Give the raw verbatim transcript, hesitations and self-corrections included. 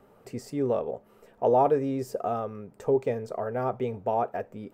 T C level. A lot of these um, tokens are not being bought at the